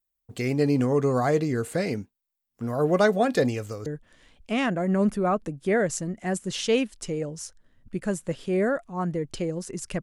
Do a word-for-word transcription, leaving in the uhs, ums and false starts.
gain any notoriety or fame, nor would I want any of those. And are known throughout the garrison as the Shaved Tails, because the hair on their tails is kept